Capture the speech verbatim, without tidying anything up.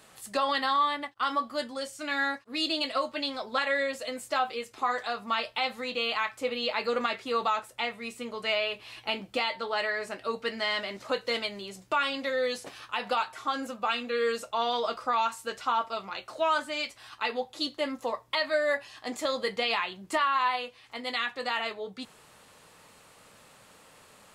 what's going on. I'm a good listener. Reading and opening letters and stuff is part of my everyday activity. I go to my P O box every single day and get the letters and open them and put them in these binders. I've got tons of binders all across the top of my closet. I will keep them forever until the day I die, and then after that I will be